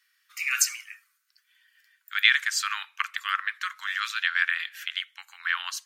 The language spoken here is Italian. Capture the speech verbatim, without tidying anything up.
Ti grazie mille. Devo dire che sono particolarmente orgoglioso di avere Filippo come ospite.